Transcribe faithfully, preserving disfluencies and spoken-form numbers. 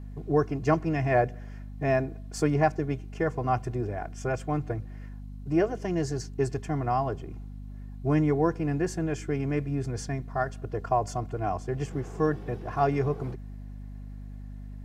working, jumping ahead, and so you have to be careful not to do that. So that's one thing. The other thing is, is, is the terminology. When you're working in this industry, you may be using the same parts, but they're called something else. They're just referred to how you hook them.